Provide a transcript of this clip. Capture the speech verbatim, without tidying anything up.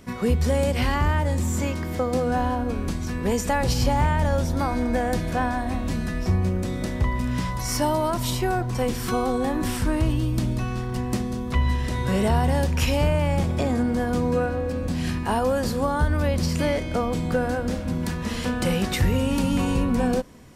We played hide and seek for hours, raised our shadows among the pines. So offshore, playful and free, without a care in the world. I was one rich little girl, daydreamer.